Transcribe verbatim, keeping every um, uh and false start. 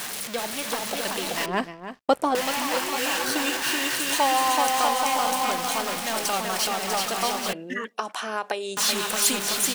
ยอมให้ทำปกตินะเพราะตอนแรกคือพอตอนแรกเหมือนพอหลังจากตอนมาตอนเราจะต้องเหมือนเอาพาไปฉีดวัคซีน